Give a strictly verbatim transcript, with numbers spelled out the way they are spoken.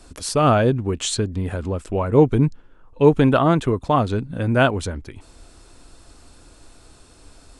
The side, which Sidney had left wide open, opened onto a closet, and that was empty.